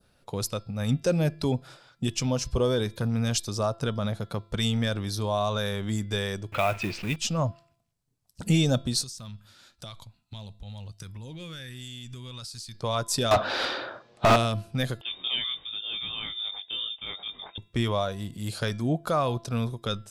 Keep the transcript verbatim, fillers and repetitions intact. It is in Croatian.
ostati na internetu, gdje ću moći provjeriti kad mi nešto zatreba, nekakav primjer, vizuale, videe, edukacije i slično. I napisao sam tako, malo pomalo te blogove i dogodila se situacija uh, nekako piva i, i Hajduka u trenutku kad